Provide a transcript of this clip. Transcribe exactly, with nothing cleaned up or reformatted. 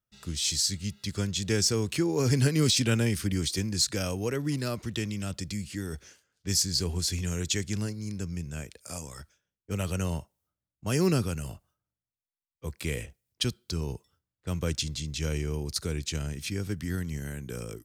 くしすぎって感じで、そう、今日は何を知らないふりをしてんですが、What are we not pretending not to do here? This is a Hosohinara checking lightning the midnight hour. 夜中の、真夜中の。OK。ちょっと、乾杯チンチンジャーよ、お疲れちゃん。If you have a beer in your hand, uh,